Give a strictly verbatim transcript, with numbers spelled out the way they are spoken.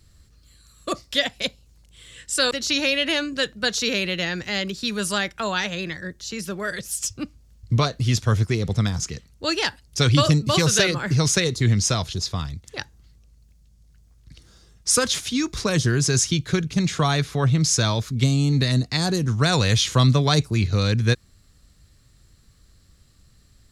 Okay. So that she hated him, that, but she hated him. And he was like, oh, I hate her. She's the worst. But he's perfectly able to mask it. Well, yeah. So he Bo- can he'll say it, he'll say it to himself just fine. Yeah. Such few pleasures as he could contrive for himself gained an added relish from the likelihood that